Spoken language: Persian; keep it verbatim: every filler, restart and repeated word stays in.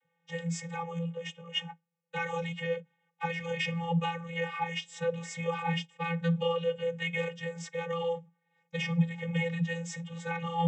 جنسی تمایل داشته باشند، در حالی که پژوهش ما بر روی هشتصد و سی و هشت فرد بالغ دگر جنسگرا نشون میده که میل جنسی تو زنها